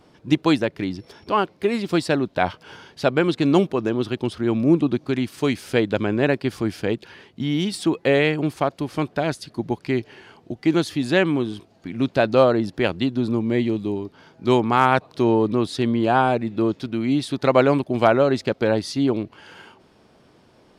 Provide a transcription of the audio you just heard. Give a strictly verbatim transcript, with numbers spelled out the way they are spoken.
depois da crise. Então a crise foi salutar. Sabemos que não podemos reconstruir o mundo do que ele foi feito, da maneira que foi feito, e isso é um fato fantástico, porque o que nós fizemos, lutadores perdidos no meio do, do mato, no semiárido, tudo isso, trabalhando com valores que apareciam